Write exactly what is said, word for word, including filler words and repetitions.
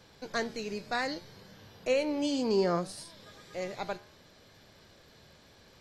Antigripal en niños. Eh, a partir